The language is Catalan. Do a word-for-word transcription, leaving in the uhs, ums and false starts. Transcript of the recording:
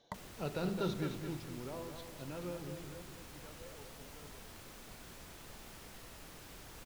A tantes virtuts morals anava unida